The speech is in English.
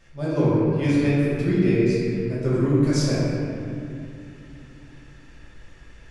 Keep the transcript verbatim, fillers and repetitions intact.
My lord, he has been for three days at the Rue Cassel.